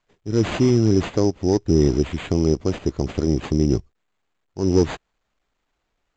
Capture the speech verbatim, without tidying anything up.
и рассеянно листал плотные, защищенные пластиком страницы меню. Он вовсе